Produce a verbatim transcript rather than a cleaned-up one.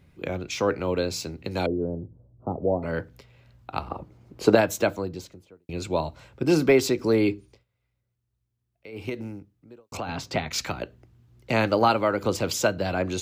on short notice, and, and now you're in hot water. Um, so that's definitely disconcerting as well. But this is basically a hidden middle-class tax cut. And a lot of articles have said that. I'm just